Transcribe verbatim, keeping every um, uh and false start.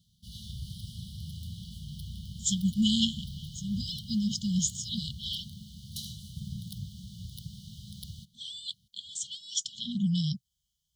自分にすごいこの人に失礼。あ、それは一人いるね。